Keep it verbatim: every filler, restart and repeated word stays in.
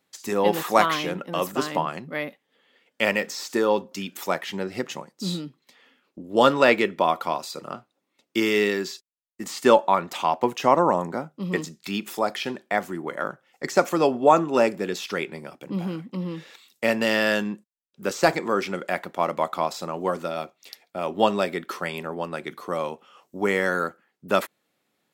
still flexion spine, of the spine. the spine. Right. And it's still deep flexion of the hip joints. Mm-hmm. One-legged Bakasana is it's still on top of Chaturanga. Mm-hmm. It's deep flexion everywhere, except for the one leg that is straightening up and back. Mm-hmm, mm-hmm. And then the second version of Ekapada Bakasana, where the uh, one-legged crane or one-legged crow, where the